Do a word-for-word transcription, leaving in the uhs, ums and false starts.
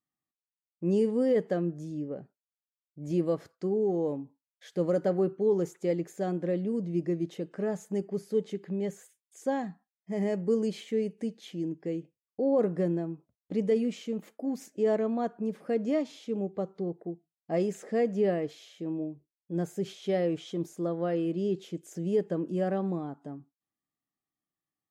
Не в этом диво. Диво в том, что в ротовой полости Александра Людвиговича красный кусочек мясца был еще и тычинкой, органом, придающим вкус и аромат не входящему потоку, а исходящему, насыщающим слова и речи цветом и ароматом.